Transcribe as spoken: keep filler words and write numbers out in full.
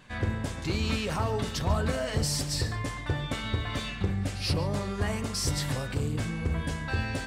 Die Hauptrolle ist schon längst vergeben.